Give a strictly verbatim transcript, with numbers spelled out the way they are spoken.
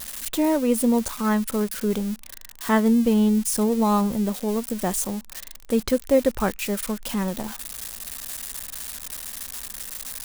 After a reasonable time for recruiting, having been so long in the hold of the vessel, they took their departure for Canada.